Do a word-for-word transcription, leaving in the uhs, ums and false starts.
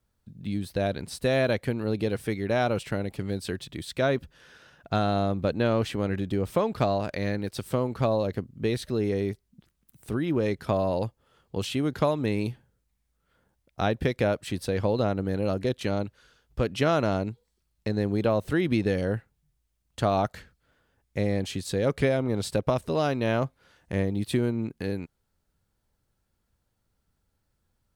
use that instead. I couldn't really get it figured out. I was trying to convince her to do Skype. Um, but no, she wanted to do a phone call, and it's a phone call, like a basically a three-way call. Well, she would call me. I'd pick up. She'd say, hold on a minute. I'll get John. Put John on, and then we'd all three be there, talk, and she'd say, okay, I'm going to step off the line now, and you two and, and